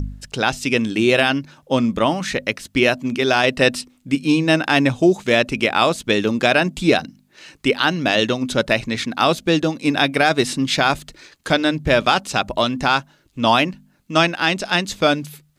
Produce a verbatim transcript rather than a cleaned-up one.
klassischen Lehrern und Brancheexperten geleitet, die ihnen eine hochwertige Ausbildung garantieren. Die Anmeldung zur technischen Ausbildung in Agrarwissenschaft können per WhatsApp unter neun neun eins eins fünf